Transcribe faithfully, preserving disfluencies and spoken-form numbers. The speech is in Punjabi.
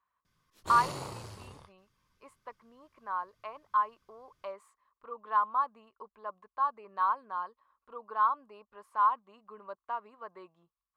ਆਈ ਸੀ ਟੀ ਦੀ ਇਸ ਤਕਨੀਕ ਨਾਲ ਐਨ ਆਈ ਓ ਐਸ ਪ੍ਰੋਗਰਾਮਾਂ ਦੀ ਉਪਲਬਧਤਾ ਦੇ ਨਾਲ ਨਾਲ ਪ੍ਰੋਗਰਾਮ ਦੇ ਪ੍ਰਸਾਰ ਦੀ ਗੁਣਵੱਤਾ ਵੀ ਵਧੇਗੀ।